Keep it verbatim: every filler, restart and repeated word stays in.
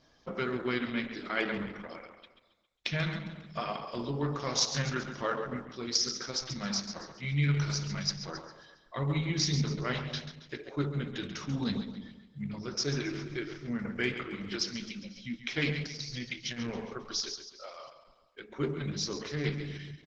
a better way to make the item a product? Can uh, a lower cost standard part replace a customized part? Do you need a customized part? Are we using the right equipment and tooling? You know, let's say that if, if we're in a bakery and just making a few cakes, maybe general purpose uh, equipment is okay.